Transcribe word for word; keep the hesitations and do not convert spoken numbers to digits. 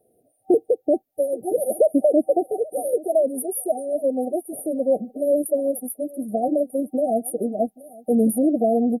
Genau, du bist ja auch, wenn man richtig schön mit roten Kleidern ist, ist richtig warm, natürlich, ne, als du eben auch in den Seelraum